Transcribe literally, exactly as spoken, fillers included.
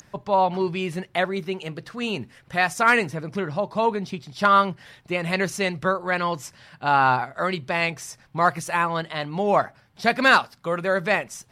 football, movies, and everything in between. Past signings have included Hulk Hogan, Cheech and Chong, Dan Henderson, Burt Reynolds, uh, Ernie Banks, Marcus Allen, and more. Check them out. Go to their events.